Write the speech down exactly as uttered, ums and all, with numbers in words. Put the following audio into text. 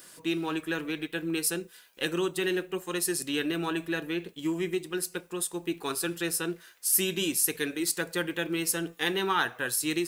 protein molecular weight determination, एग्रोथ gel electrophoresis DNA molecular weight, UV visible spectroscopy concentration, CD secondary structure determination, NMR tertiary